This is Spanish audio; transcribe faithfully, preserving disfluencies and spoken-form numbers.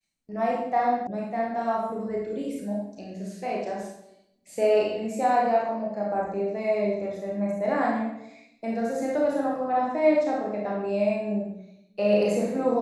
no hay tan, no hay tanta flujo de turismo en esas fechas. Se inicia ya como que a partir del tercer mes del año. Entonces siento que es una muy buena fecha porque también eh, ese flujo